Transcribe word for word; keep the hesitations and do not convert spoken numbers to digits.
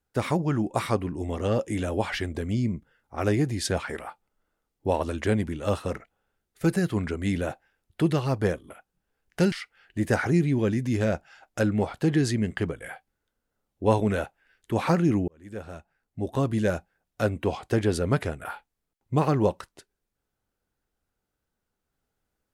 تحول أحد الأمراء إلى وحش دميم على يد ساحرة، وعلى الجانب الآخر فتاة جميلة تدعى بيل تلش لتحرير والدها المحتجز من قبله، وهنا تحرر والدها مقابل أن تحتجز مكانه. مع الوقت